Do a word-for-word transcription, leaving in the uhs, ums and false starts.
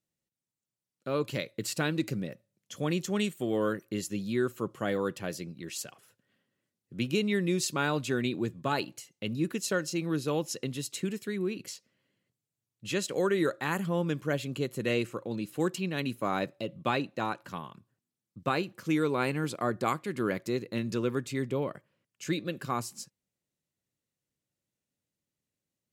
Okay, it's time to commit. twenty twenty-four is the year for prioritizing yourself. Begin your new smile journey with Byte, and you could start seeing results in just two to three weeks. Just order your at-home impression kit today for only fourteen ninety-five at byte dot com. Byte clear liners are doctor-directed and delivered to your door. Treatment costs